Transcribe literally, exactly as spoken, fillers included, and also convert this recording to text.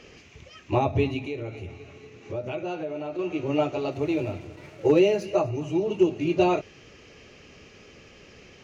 माँ पे जी के रखे वह दरगाह के बना तो उनकी गुनाह कल्ला थोड़ी बना ओएस का हुजूर जो दीदार